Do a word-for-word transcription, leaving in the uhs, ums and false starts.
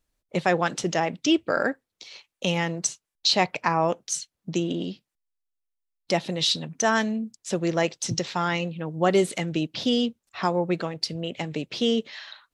if I want to dive deeper and check out the definition of done. So we like to define, you know, what is M V P? How are we going to meet M V P?